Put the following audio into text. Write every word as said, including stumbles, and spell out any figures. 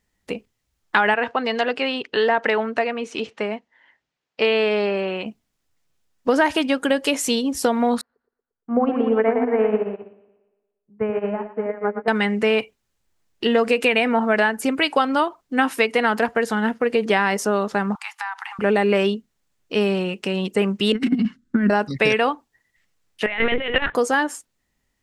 Sí. Ahora respondiendo a lo que di, la pregunta que me hiciste, eh, vos sabes que yo creo que sí, somos muy libres de, de hacer básicamente lo que queremos, ¿verdad? Siempre y cuando no afecten a otras personas, porque ya eso sabemos que está, por ejemplo, la ley eh, que te impide, ¿verdad? Pero realmente las cosas